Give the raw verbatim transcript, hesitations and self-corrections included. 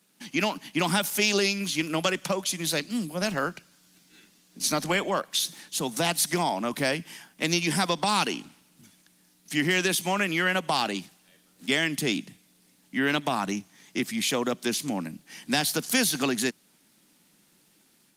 You don't, you don't have feelings. You, nobody pokes you and you say, mm, well, that hurt. It's not the way it works. So that's gone, okay? And then you have a body. If you're here this morning, you're in a body. Guaranteed. You're in a body if you showed up this morning. And that's the physical existence.